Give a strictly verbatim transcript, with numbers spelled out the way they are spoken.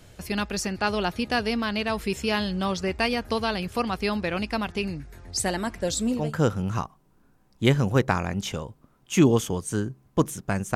Ha presentado la cita de manera oficial. Nos detalla toda la información Verónica Martín. Salamac dos mil veinte 功课很好，也很会打篮球。据我所知，不止班上。